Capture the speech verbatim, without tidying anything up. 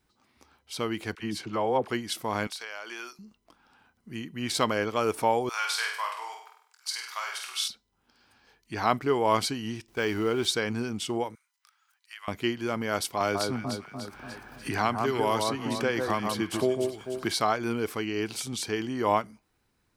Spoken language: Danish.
så vi kan blive til lov og pris for hans ærlighed. Vi, vi som allerede forud havde sat vort håb til Kristus. I ham blev også I, da I hørte sandhedens ord, evangeliet om jeres frelse. I ham blev også I, da I kom til tro, besejlet med forjættelsens hellige ånd.